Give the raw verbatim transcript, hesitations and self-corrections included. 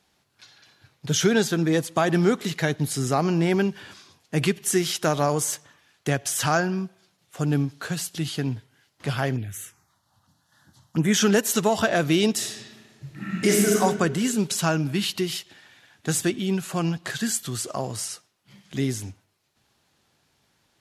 Und das Schöne ist, wenn wir jetzt beide Möglichkeiten zusammennehmen, ergibt sich daraus der Psalm von dem köstlichen Geheimnis. Und wie schon letzte Woche erwähnt, ist es auch bei diesem Psalm wichtig, dass wir ihn von Christus aus lesen.